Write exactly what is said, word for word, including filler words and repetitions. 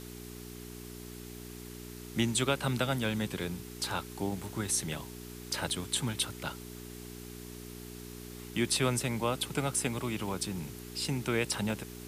민주가 담당한 열매들은 작고 무구했으며 자주 춤을 췄다. 유치원생과 초등학생으로 이루어진 신도의 자녀들